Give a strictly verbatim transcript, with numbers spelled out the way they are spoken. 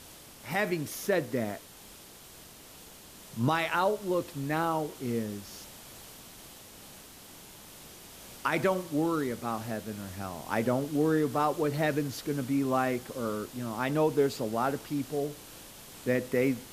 having said that, my outlook now is I don't worry about heaven or hell. I don't worry about what heaven's going to be like, or, you know, I know there's a lot of people that they